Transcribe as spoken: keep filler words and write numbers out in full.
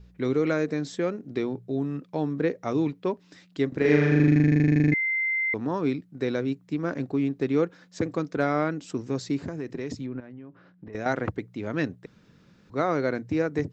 logró la detención de un hombre adulto quien pre automóvil de la víctima, en cuyo interior se encontraban sus dos hijas de tres y un año de edad respectivamente. El juzgado de garantía de